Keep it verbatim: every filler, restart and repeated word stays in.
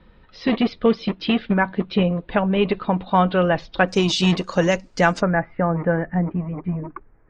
Ce dispositif marketing permet de comprendre la stratégie de collecte d'informations d'un individu.